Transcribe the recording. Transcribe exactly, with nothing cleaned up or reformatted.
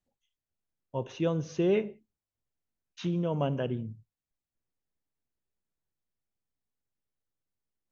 Opción C, chino mandarín.